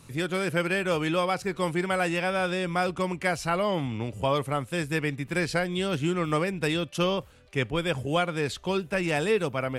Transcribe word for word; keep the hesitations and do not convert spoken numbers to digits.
dieciocho de febrero, Bilbao Basket confirma la llegada de Malcolm Casalón, un jugador francés de veintitrés años y uno noventa y ocho que puede jugar de escolta y alero para mejorar